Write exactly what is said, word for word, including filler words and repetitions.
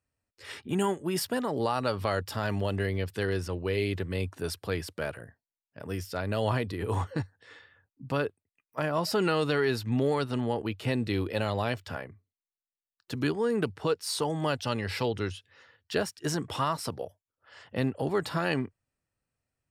You know, we spend a lot of our time wondering if there is a way to make this place better. At least I know I do. But I also know there is more than what we can do in our lifetime. To be willing to put so much on your shoulders just isn't possible. And over time,